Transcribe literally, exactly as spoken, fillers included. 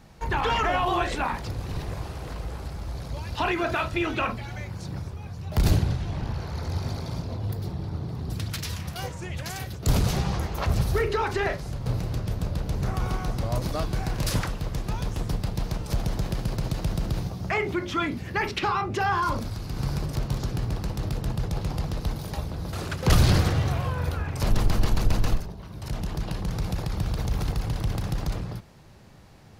What the hell was that? Hurry with that field gun! We got it! Infantry! Let's calm down!